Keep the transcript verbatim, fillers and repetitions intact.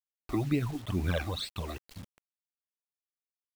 průběhu druhého století.